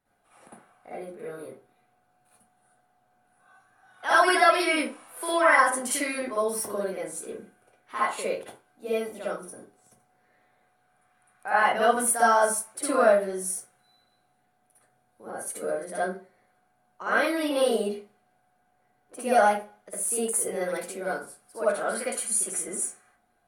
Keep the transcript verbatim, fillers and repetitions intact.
That is brilliant. L B W, four outs and two balls scored against him. Hat trick. Yes, the Johnsons. Alright, Melbourne Stars, two overs. Well, that's two overs done. I only need to get like a six and then like two runs. So watch, I'll just get two sixes.